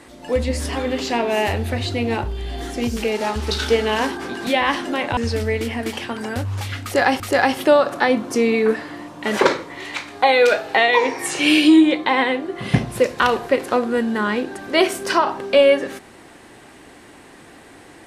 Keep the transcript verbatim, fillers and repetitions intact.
We're just having a shower and freshening up so we can go down for dinner. Yeah, my eyes is a really heavy camera. So I, so I thought I'd do an O O T N, so outfit of the night. This top is